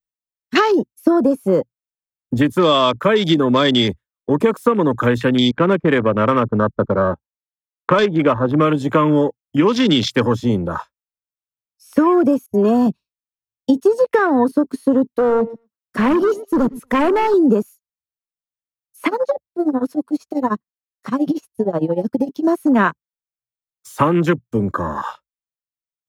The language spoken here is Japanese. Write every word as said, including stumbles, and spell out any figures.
はい、そうです。実は会議の前にお客様の会社に行かなければならなくなったから、会議が始まる時間をよじにしてほしいんだ。そうですね。いちじかん遅くすると会議室が使えないんです。さんじゅっぷん遅くしたら会議室は予約できますが。さんじゅっぷんか。